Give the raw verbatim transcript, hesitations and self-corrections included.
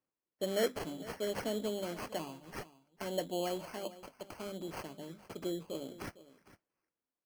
The merchants were assembling their stalls, and the boy helped the candy seller to do his.